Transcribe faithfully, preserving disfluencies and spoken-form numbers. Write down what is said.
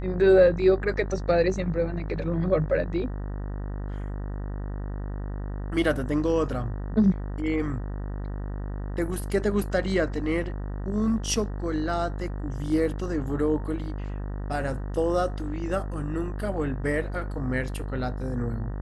Sin duda, digo, creo que tus padres siempre van a querer lo mejor para ti. Mira, te tengo otra. Em, ¿te gus- ¿qué te gustaría tener un chocolate cubierto de brócoli para toda tu vida o nunca volver a comer chocolate de nuevo?